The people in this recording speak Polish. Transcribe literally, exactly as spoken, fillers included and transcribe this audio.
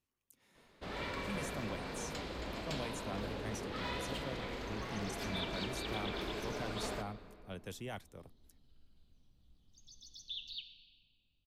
Kim jest Tom Waits? Tom Waits to amerykański kompozytor, instrumentalista, wokalista, ale też i aktor.